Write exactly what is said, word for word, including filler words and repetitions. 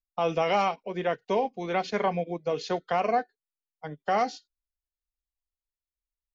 El degà o director podrà ser remogut del seu càrrec en cas